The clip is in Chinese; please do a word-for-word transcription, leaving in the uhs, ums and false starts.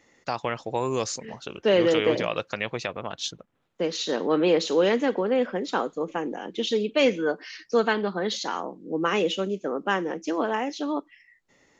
大活人活活饿死嘛，是不是？对对对，有手有脚的肯定会想办法吃的。对，是我们也是。我原来在国内很少做饭的，就是一辈子做饭都很少。我妈也说你怎么办呢？结果来了之后，